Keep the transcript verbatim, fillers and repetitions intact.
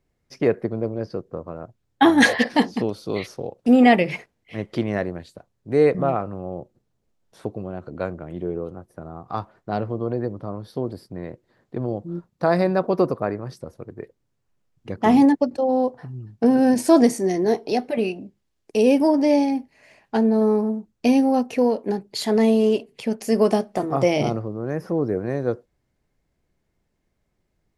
好きやってくんなくなっちゃったから、ああ、の、そうそうそ気になる。う、ね、気になりました。で、うん。まあ、あの、そこもなんかガンガンいろいろなってたな。あ、なるほどね。でも楽しそうですね。でも、大変なこととかありました、それで。逆に。大変なこと、うん。うーん、そうですね。な、やっぱり、英語で、あの、英語が今日、な、社内共通語だったのあ、なるで、ほどね。そうだよね。だ